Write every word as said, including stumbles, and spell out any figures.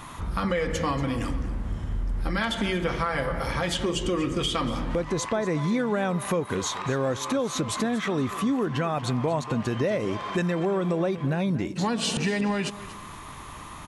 I'm Mayor Tom Menino. I'm asking you to hire a high school student this summer. But despite a year-round focus, there are still substantially fewer jobs in Boston today than there were in the late nineties. Once January